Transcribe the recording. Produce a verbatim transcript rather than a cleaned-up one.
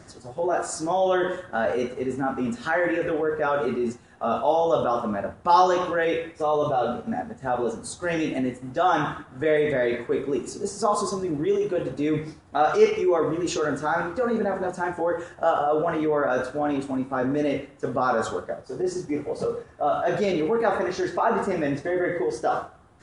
So it's a whole lot smaller. Uh, it, it is not the entirety of the workout. It is uh, all about the metabolic rate. It's all about that metabolism screening, and it's done very, very quickly. So this is also something really good to do uh, if you are really short on time. You don't even have enough time for uh, one of your uh, twenty, twenty-five minute Tabatas workouts. So this is beautiful. So uh, again, your workout finisher is five to ten minutes. Very, very cool stuff.